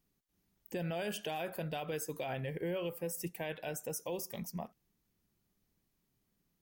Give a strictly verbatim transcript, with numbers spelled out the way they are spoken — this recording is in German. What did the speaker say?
Der neue Stahl kann dabei sogar eine höhere Festigkeit als das Ausgangsmatt.